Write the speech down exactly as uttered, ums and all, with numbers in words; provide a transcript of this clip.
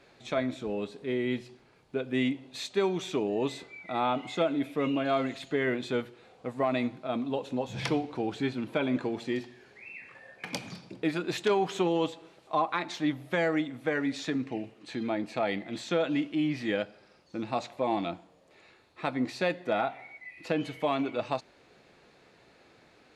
chainsaws is that the Stihl saws, um, certainly from my own experience of, of running um, lots and lots of short courses and felling courses, is that the Stihl saws are actually very, very simple to maintain and certainly easier than Husqvarna. Having said that, I tend to find that the Husqvarna